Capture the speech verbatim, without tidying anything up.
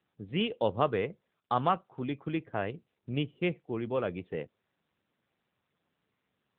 যি অভাৱে আমাক খুলি খুলি খাই নিঃশেষ কৰিব লাগিছে।